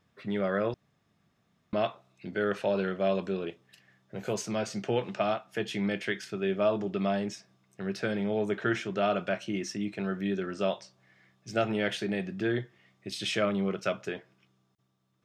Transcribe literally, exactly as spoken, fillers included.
U R Ls them up and verify their availability. And of course the most important part, fetching metrics for the available domains and returning all of the crucial data back here so you can review the results. There's nothing you actually need to do, it's just showing you what it's up to.